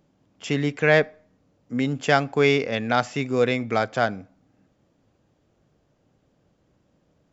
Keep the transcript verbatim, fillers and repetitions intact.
Chilli Crab Min Chiang Kueh and Nasi Goreng Belacan